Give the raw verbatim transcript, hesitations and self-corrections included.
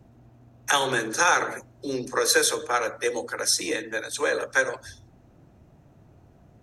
aumentar un proceso para democracia en Venezuela, pero